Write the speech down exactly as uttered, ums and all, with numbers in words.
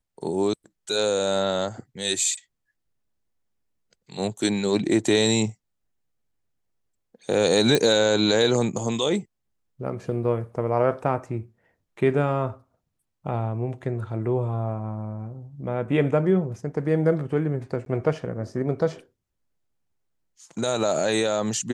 وانت ماشي. ممكن نقول ايه تاني؟ آه، ال- آه، اللي هي الهون- هونداي. لا مش هنداي. طب العربية بتاعتي كده آه ممكن نخلوها ما بي ام دبليو. بس انت بي ام دبليو بتقول لي منتش- منتشرة، بس دي منتشرة. لا لا، هي مش